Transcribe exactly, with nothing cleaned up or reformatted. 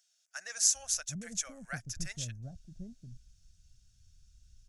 I never saw such a picture of rapt attention.